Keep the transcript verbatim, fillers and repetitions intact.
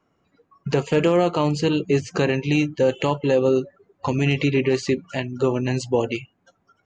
The Fedora Council is currently the top-level community leadership and governance body.